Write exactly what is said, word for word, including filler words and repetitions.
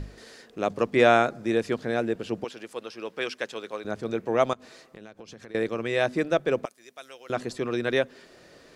la propia Dirección General de Presupuestos y Fondos Europeos, que ha hecho de coordinación del programa en la Consejería de Economía y Hacienda, pero participan luego en la gestión ordinaria